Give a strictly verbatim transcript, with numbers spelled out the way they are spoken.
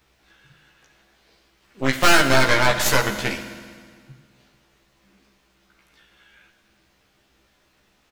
We find that in Acts seventeen.